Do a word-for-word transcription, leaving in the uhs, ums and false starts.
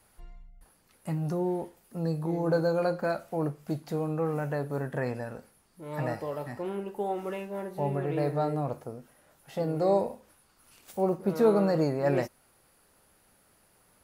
എന്തോ നിഗൂഢതകളൊക്കെ ഒളിപ്പിച്ചുകൊണ്ടുള്ള ടൈപ്പ് ഒരു trailer comedy ടൈപ്പാന്ന് ഓർത്തത്. പക്ഷെ എന്തോ ഒളിപ്പിച്ചു വെക്കുന്ന രീതി അല്ലേ?